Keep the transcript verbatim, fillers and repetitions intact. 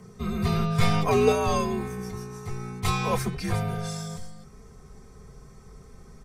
or love or forgiveness.